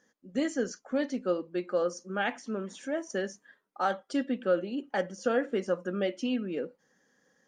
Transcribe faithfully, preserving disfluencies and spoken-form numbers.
This is critical because maximum stresses are typically at the surface of the material.